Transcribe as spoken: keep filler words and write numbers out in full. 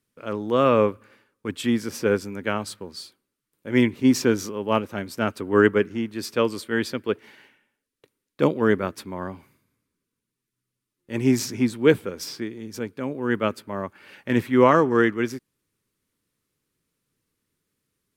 I love what Jesus says in the Gospels. I mean, he says a lot of times not to worry, but he just tells us very simply, don't worry about tomorrow. And he's he's with us. He's like, don't worry about tomorrow. And if you are worried, what is he?